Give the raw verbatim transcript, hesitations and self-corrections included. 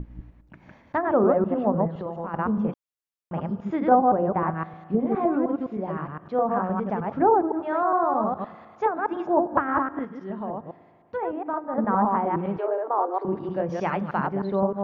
当有人听我们说话，并且每一次都会回答原来如此啊，就好像就讲来 Pro 牛，这样经过八次之后，对方的脑海里面就会冒出一个想法，就是说